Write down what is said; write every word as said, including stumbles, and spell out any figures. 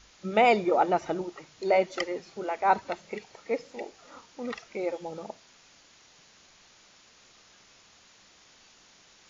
meglio alla salute leggere sulla carta scritto che su uno schermo, no?